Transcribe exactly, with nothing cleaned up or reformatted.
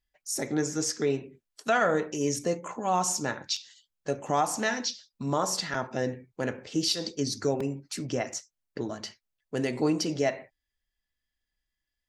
Second is the screen. Third is the cross-match. The cross-match must happen when a patient is going to get blood, when they're going to get